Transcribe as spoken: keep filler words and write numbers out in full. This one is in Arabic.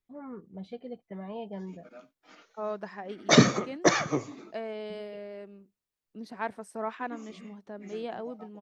هم مشاكل اجتماعية جامدة. اه ده حقيقي ممكن. آم، مش عارفة الصراحة، أنا مش مهتمية قوي